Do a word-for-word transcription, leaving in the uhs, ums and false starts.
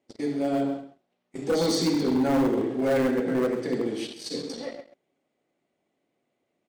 in that it doesn't seem to know where in the periodic table it should sit.